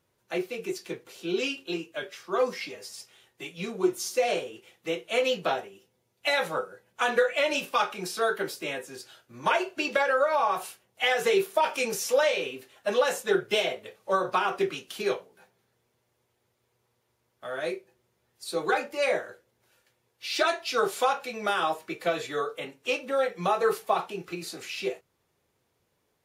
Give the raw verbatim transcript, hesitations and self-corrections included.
I think it's completely atrocious that you would say that anybody, ever, under any fucking circumstances, might be better off as a fucking slave unless they're dead or about to be killed. Alright? So right there, shut your fucking mouth because you're an ignorant motherfucking piece of shit.